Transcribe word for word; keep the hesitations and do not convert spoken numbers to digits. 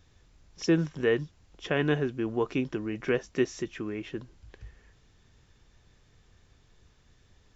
Since then China has been working to redress this situation